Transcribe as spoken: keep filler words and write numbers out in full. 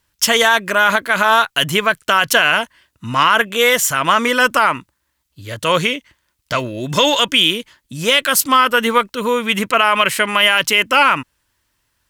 छायाग्राहकः अधिवक्ता च मार्गे सममिलताम्, यतो हि तौ उभौ अपि एकस्मात् अधिवक्तुः विधिपरामर्शं मयाचेताम्।